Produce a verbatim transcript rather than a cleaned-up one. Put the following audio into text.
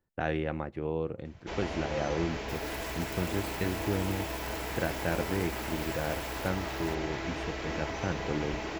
la vida mayor, ent- pues la de adulto. Entonces es bueno tratar de equilibrar tanto y sopesar tanto los,